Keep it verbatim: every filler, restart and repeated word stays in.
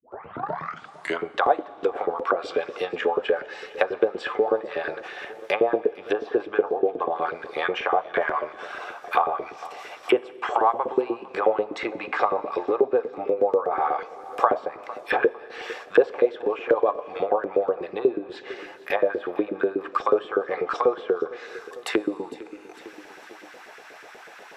indict the former president in Georgia has been sworn in, and this has been ruled on and shot down. Um, it's probably going to become a little bit more uh, pressing. This case will show up more and more in the news as we move closer and closer to